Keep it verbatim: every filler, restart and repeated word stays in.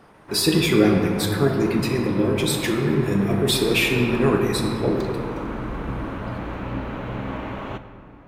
The city surroundings currently contain the largest German and Upper Silesian minorities in Poland.